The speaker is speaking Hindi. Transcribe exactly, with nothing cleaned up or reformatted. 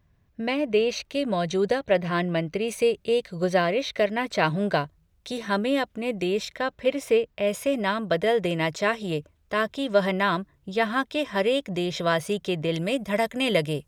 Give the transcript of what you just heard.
मैं देश के मौजूदा प्रधानमंत्री से एक गुजारिश करना चाहूँगा कि हमें अपने देश का फिर से ऐसे नाम बदल देना चाहिए ताकि वह नाम यहाँ के हरेक देशवासी के दिल में धड़कने लगे।